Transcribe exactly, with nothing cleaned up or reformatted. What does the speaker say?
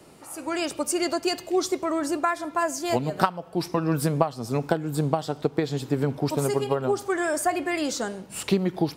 Sigurisht, po cili do tjetë kushti për Lulzim Bashën pas zgjedhjeve? Po nuk ka më kusht për Lulzim Bashën, se nuk ka Lulzim Basha këtë peshën që t'i vim kushtin e për të bërë. Po si kemi kusht për Sali Berishën? S'kemi kusht